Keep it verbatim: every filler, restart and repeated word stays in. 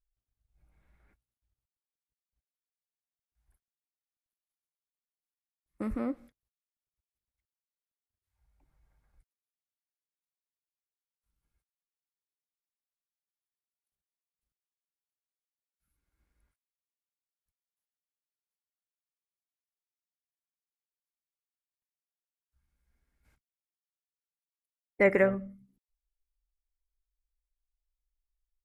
Ujú. Te creo.